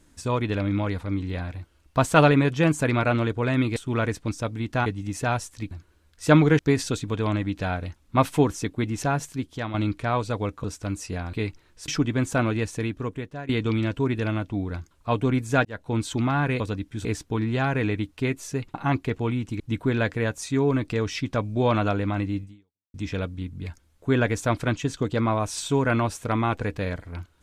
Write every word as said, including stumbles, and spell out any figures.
tesori della memoria familiare. Passata l'emergenza rimarranno le polemiche sulla responsabilità di disastri. Siamo cresciuti, spesso si potevano evitare, ma forse quei disastri chiamano in causa qualcosa sostanziale, che cresciuti pensano di essere i proprietari e i dominatori della natura, autorizzati a consumare cosa di più e spogliare le ricchezze, anche politiche, di quella creazione che è uscita buona dalle mani di Dio, dice la Bibbia, quella che San Francesco chiamava Sora Nostra Madre Terra.